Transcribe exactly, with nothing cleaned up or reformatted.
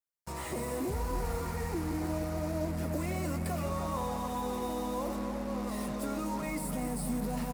And on we'll go through the wastelands, through the